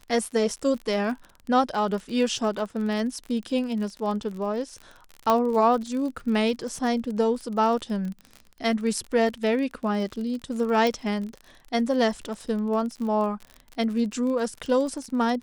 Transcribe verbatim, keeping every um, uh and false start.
As they stood there, not out of earshot of a man speaking in his wonted voice, our raw Duke made a sign to those about him, and we spread very quietly to the right hand and the left of him once more, and we drew as close as might